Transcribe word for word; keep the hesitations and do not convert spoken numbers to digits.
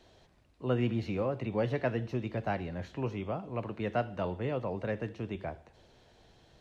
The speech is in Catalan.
La divisió atribueix a cada adjudicatari en exclusiva la propietat del bé o del dret adjudicat.